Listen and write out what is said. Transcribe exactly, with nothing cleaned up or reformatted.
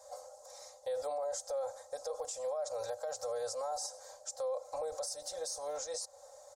Я думаю, что это очень важно для каждого из нас, что мы посвятили свою жизнь